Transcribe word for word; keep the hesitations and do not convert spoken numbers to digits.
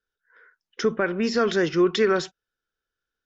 Supervisa els ajuts i les